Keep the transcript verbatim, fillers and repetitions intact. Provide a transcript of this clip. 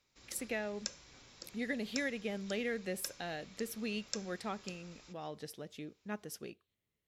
weeks ago. You're going to hear it again later this uh, this week when we're talking. Well, I'll just let you, not this week.